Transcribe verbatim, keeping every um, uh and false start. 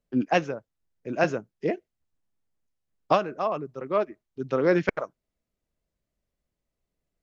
الاذى الاذى ايه اه لل- اه للدرجه دي للدرجه دي فعلا.